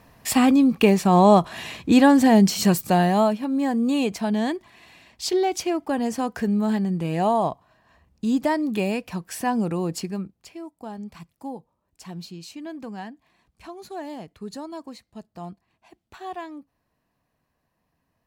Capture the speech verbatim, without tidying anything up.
사님께서 이런 사연 주셨어요. 현미 언니, 저는 실내 체육관에서 근무하는데요. 이 단계 격상으로 지금 체육관 닫고 잠시 쉬는 동안 평소에 도전하고 싶었던 해파랑